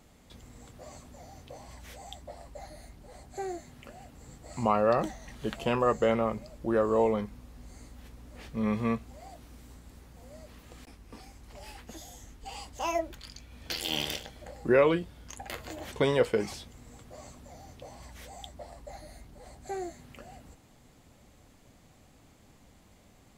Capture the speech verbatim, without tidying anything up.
Myra, the camera been on. We are rolling. Mm-hmm. Really? Clean your face.